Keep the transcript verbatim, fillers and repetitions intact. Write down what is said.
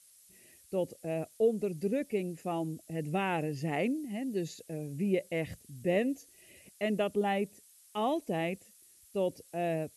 tot uh, onderdrukking van het ware zijn, hè, dus uh, wie je echt bent. En dat leidt altijd tot uh,